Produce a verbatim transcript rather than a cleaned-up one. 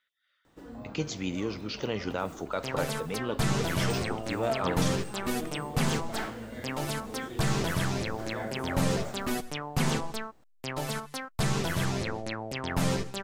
Aquests vídeos busquen ajudar a enfocar correctament la competició esportiva a l'esport.